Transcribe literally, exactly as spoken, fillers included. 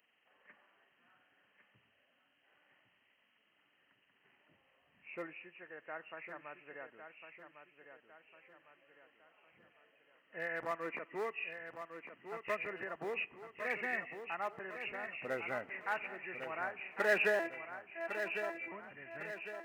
Solicito, secretário, para chamar dos vereadores. É, boa noite a todos. É, boa noite a todos. Antônio Oliveira Bosco. Presente. Arnaldo Pereira Santos. Presente. Átila Dias Moraes. Presente. Presente. Presente.